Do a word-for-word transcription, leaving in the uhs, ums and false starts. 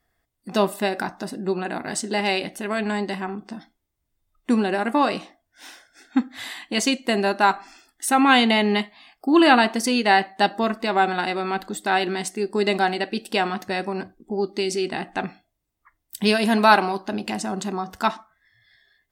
Toffe katsoi Dumbledorea silleen, hei, et se voi noin tehdä, mutta Dumbledore voi. Ja sitten tota, samainen kuulija laittoi siitä, että porttiavaimella ei voi matkustaa ilmeisesti kuitenkaan niitä pitkiä matkoja, kun puhuttiin siitä, että ei ole ihan varmuutta, mikä se on se matka.